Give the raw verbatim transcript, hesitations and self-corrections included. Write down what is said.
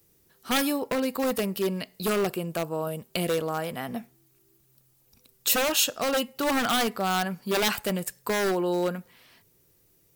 Haju oli kuitenkin jollakin tavoin erilainen. Josh oli tuohon aikaan jo lähtenyt kouluun.